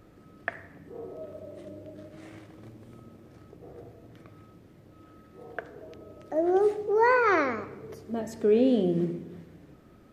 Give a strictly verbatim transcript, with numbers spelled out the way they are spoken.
I love that. That's green.